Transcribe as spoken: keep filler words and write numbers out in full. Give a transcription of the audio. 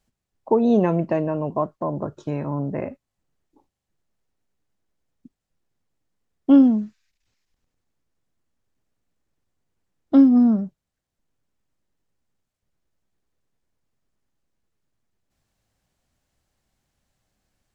こいいなみたいなのがあったんだ、軽音で。うん。うんうん。